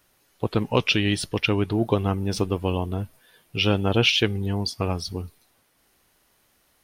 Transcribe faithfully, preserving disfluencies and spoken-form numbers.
"Potem oczy jej spoczęły długo na mnie zadowolone, że nareszcie mię znalazły."